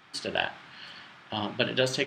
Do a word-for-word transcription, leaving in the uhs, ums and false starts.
to that. Uh, but it does take